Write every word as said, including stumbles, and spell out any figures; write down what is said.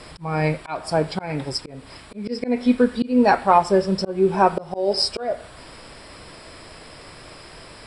my outside triangle skin. You're just going to keep repeating that process until you have the whole strip.